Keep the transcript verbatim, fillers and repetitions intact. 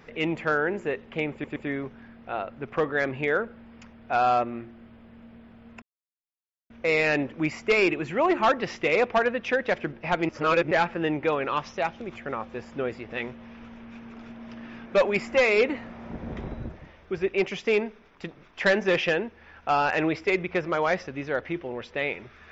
interns that came through, through uh, the program here. Um, and we stayed. It was really hard to stay a part of the church after having on staff and then going off staff. Let me turn off this noisy thing. But we stayed. It was interesting to transition. Uh, and we stayed because my wife said, these are our people and we're staying.